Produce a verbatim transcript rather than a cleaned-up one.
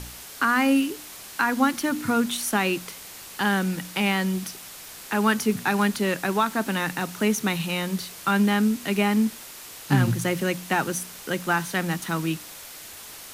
I I want to approach sight, um, and I want to I want to I walk up and I, I'll place my hand on them again, because um, mm-hmm. I feel like that was like last time. That's how we